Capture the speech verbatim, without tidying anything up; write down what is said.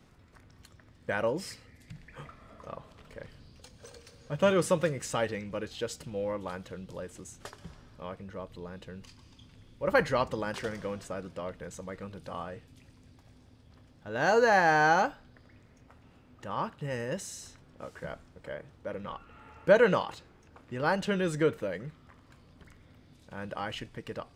Battles? Oh, okay. I thought it was something exciting, but it's just more lantern places. Oh, I can drop the lantern. What if I drop the lantern and go inside the darkness? Am I going to die? Hello there! Darkness? Oh crap, okay. Better not. Better not! The lantern is a good thing. And I should pick it up.